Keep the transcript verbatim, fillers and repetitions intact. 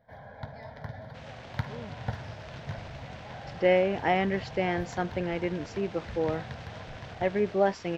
Today, I understand something I didn't see before. Every blessing